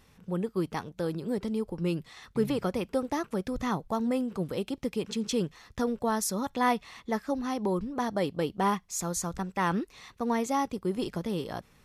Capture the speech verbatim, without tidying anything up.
muốn được gửi tặng tới những người thân yêu của mình. Quý vị có thể tương tác với Thu Thảo, Quang Minh cùng với ekip thực hiện chương trình thông qua số hotline là không hai bốn ba bảy bảy ba sáu sáu tám tám. Và ngoài ra thì quý vị có thể